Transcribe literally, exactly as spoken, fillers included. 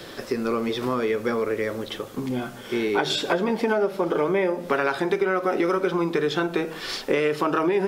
Haciendo lo mismo yo me aburriría mucho. Ya. Y... Has, has mencionado Font Romeu. Para la gente que no lo conoce, yo creo que es muy interesante. Eh, Font Romeu